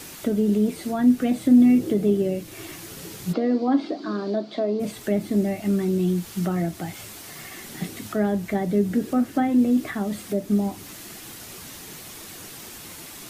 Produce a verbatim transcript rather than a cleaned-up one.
to release one prisoner to the year. There was a notorious prisoner, a man named Barabbas. As the crowd gathered before Pilate's house that mo